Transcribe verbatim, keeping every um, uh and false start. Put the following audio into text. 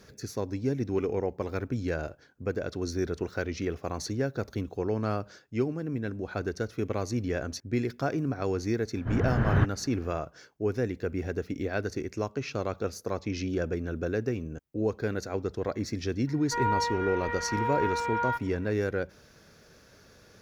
اقتصادية لدول أوروبا الغربية. بدأت وزيرة الخارجية الفرنسية كاترين كولونا يوما من المحادثات في برازيليا أمس بلقاء مع وزيرة البيئة مارينا سيلفا، وذلك بهدف إعادة إطلاق الشراكة الاستراتيجية بين البلدين. وكانت عودة الرئيس الجديد لويس إناسيو لولا دا سيلفا إلى السلطة في يناير